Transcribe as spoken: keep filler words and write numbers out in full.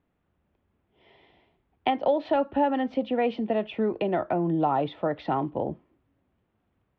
And also permanent situations that are true in our own lives, for example.